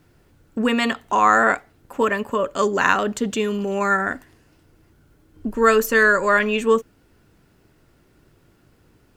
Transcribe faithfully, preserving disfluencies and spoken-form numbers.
women are, quote unquote, allowed to do more grosser or unusual